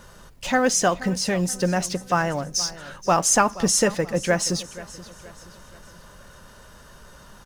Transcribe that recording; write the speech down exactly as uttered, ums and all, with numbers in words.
Carousel concerns domestic violence, while South Pacific addresses